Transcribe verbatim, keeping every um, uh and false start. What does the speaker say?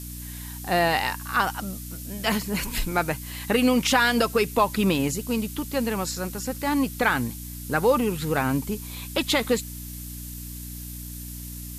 eh, a, vabbè, rinunciando a quei pochi mesi, quindi tutti andremo a sessantasette anni tranne lavori usuranti, e c'è questo